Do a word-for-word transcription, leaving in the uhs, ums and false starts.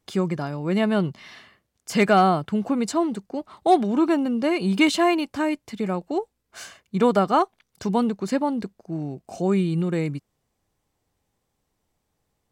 기억이 나요. 왜냐면 제가 돈콜미 처음 듣고 어 모르겠는데 이게 샤이니 타이틀이라고? 이러다가 두 번 듣고 세 번 듣고 거의 이 노래에 미...